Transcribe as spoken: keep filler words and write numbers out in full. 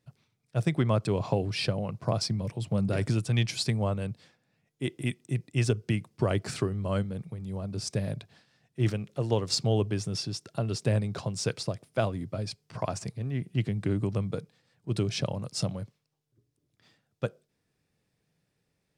I think we might do a whole show on pricing models one day because it's an interesting one, and it, it it is a big breakthrough moment when you understand even a lot of smaller businesses understanding concepts like value-based pricing. And you, you can Google them, but we'll do a show on it somewhere. But